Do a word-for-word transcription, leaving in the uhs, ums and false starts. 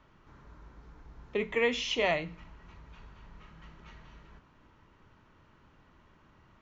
прекращай